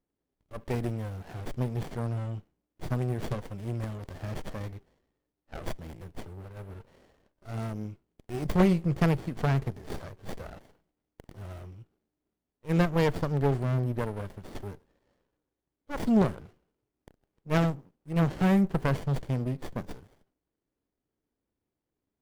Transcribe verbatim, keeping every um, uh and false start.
updating a house maintenance journal, sending yourself an email with the hashtag house maintenance or whatever. Um, it's where you can kind of keep track of this type of stuff. Um, and that way, if something goes wrong, you got a reference to it. Lesson learned. Now, you know, hiring professionals can be expensive.